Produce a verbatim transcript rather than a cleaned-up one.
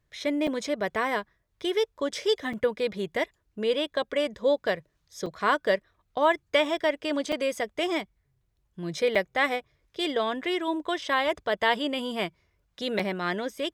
Reception ने मुझे बताया कि वे कुछ ही घंटों के भीतर मेरे कपड़े धोकर, सुखाकर और तह करके मुझे दे सकते हैं। मुझे लगता है कि लॉन्ड्री रूम को शायद पता ही नहीं है कि मेहमानों से